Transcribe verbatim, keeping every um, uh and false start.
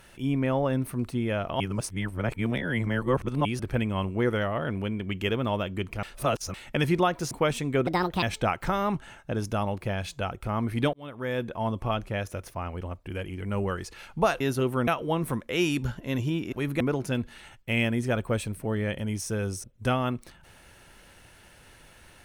email in from the uh, oh, the must be Mary, Mary, depending on where they are and when we get them and all that good kind of fuss. And if you'd like to ask a question, go to donald cash dot com. That is donald cash dot com. If you don't want it read on the podcast, that's fine. We don't have to do that either. No worries. But is over and got one from Abe, and he we've got Middleton, and he's got a question for you, and he says, Don,